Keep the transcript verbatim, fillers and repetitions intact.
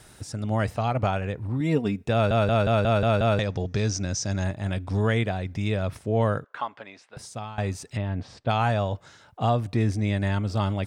And the more I thought about it, it really does a viable business and a, and a great idea for companies the size and style of Disney and Amazon. Like